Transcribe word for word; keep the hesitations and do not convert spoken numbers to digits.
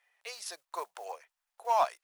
He's a good boy, quite.